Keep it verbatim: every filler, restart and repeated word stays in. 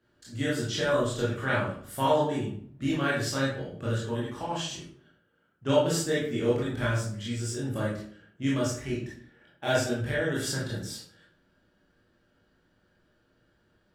gives a challenge to the crowd. Follow me, be my disciple, but it's going to cost you. Don't mistake the opening passage of Jesus' invite, you must hate, as an imperative sentence.